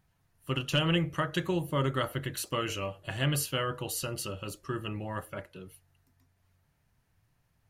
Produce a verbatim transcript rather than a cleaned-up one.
For determining practical photographic exposure, a hemispherical sensor has proven more effective.